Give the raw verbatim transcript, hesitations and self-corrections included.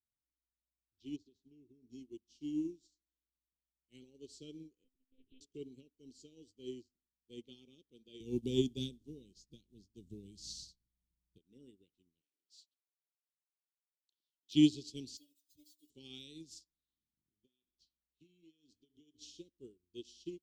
Jesus knew whom he would choose, and all of a sudden, they just couldn't help themselves. They they got up and they obeyed that voice. That was the voice that Mary recognized. Jesus himself testifies that he is the good shepherd. The sheep